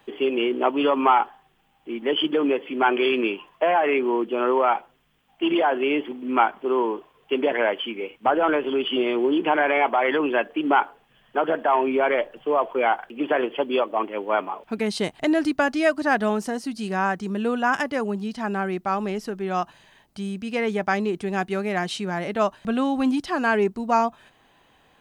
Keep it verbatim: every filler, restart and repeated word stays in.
အစင်းနေနောက်ပြီးတော့မှဒီလက်ရှိလုပ်တဲ့စီမံကိန်းတွေအဲ့အရာတွေကိုကျွန်တော်တို့ကတိရစေဆိုပြီးမှသူတို့တင်ပြထားတာရှိတယ်။ဘာကြောင့်လဲဆိုလို့ရှိရင်ဝန်ကြီးဌာနတိုင်းကဘာတွေလုပ်နေတာတိမှနောက်ထပ်တောင်းရတဲ့အစိုးရအဖွဲ့ကဒီကိစ္စတွေဆက်ပြီးတော့ကောင်းတယ်ဝဲမှာဟုတ်ကဲ့ရှင် N L D ပါတီရဲ့ဥက္ကဋ္ဌဒေါ်အောင်ဆန်းစုကြည်ကဒီမလိုလားအပ်တဲ့ဝန်ကြီးဌာနတွေပေါင်းမယ်ဆိုပြီးတော့ဒီပြီးခဲ့တဲ့ရက်ပိုင်းတွေအတွင်းကပြောခဲ့တာရှိပါတယ်အဲ့တော့ဘလို့ဝန်ကြီးဌာနတွေပူးပေါင်း